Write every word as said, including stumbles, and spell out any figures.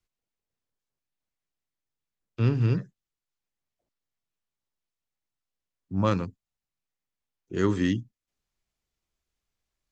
Uhum. Mano, eu vi.